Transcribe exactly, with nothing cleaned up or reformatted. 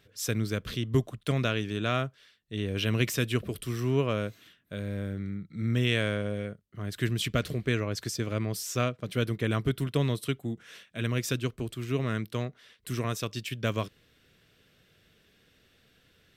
Ça nous a pris beaucoup de temps d'arriver là et euh, j'aimerais que ça dure pour toujours. Euh, euh, mais euh, est-ce que je me suis pas trompé? Genre, est-ce que c'est vraiment ça? Enfin, tu vois, donc elle est un peu tout le temps dans ce truc où elle aimerait que ça dure pour toujours, mais en même temps, toujours l'incertitude d'avoir